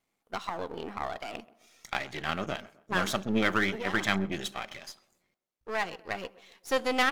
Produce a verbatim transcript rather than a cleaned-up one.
the Halloween holiday. I did not know that. Learn something new every yeah. every time we do this podcast. Right, right. So the